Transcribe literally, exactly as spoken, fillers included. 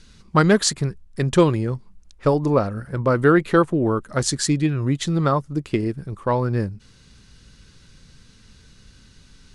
My Mexican, Antonio, held the ladder, and by very careful work I succeeded in reaching the mouth of the cave and crawling in.